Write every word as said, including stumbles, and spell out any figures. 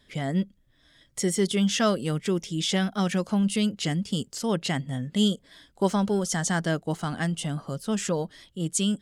元。此次军售有助提升澳洲空军整体作战能力。国防部辖下的国防安全合作署已经